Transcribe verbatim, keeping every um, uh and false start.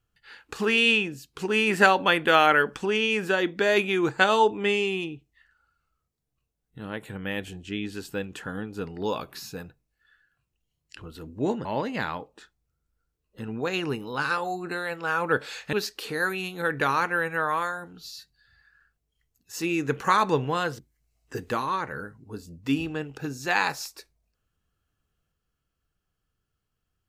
Please, please help my daughter. Please, I beg you, help me. You know, I can imagine Jesus then turns and looks, and it was a woman calling out and wailing louder and louder, and was carrying her daughter in her arms. See, the problem was the daughter was demon-possessed.